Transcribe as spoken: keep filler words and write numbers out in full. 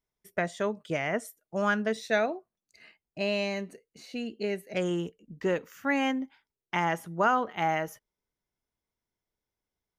special guest on the show, and she is a good friend as well as